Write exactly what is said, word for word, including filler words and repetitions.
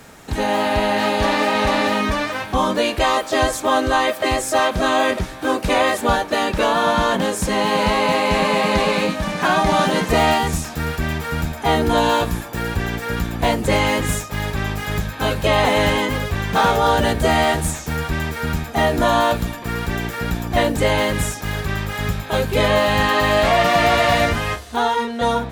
Then, only got just one life, this I've learned. Who cares what they're gonna say? I wanna dance and love and dance again. I wanna dance and love and dance again. I'm no